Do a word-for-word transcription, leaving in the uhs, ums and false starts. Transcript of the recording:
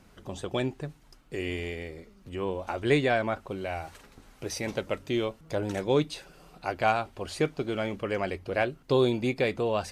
consecuente. Eh, yo hablé ya además con la presidenta del partido, Carolina Goich. Acá, por cierto, que no hay un problema electoral. Todo indica y todo hace